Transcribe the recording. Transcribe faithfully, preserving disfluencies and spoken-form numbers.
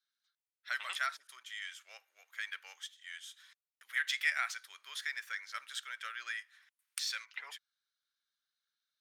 How much mm-hmm. acetone do you use? What what kind of box do you use? Where do you get acetone? Those kind of things. I'm just going to do a really simple... Cool.